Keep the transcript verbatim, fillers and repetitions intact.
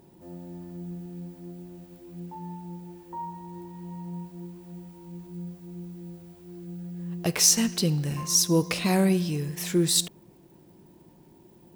Accepting this will carry you through